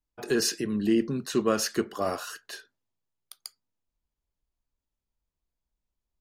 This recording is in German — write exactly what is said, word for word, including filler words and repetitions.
Hat es im Leben zu was gebracht?